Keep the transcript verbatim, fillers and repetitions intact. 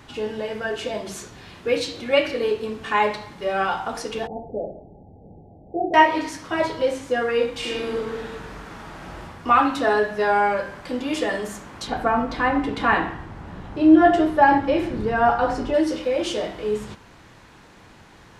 oxygen level changes, which directly impact their oxygen output. So that it is quite necessary to monitor their conditions from time to time in order to find if their oxygen situation is